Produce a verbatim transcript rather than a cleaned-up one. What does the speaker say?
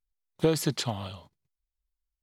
versatile,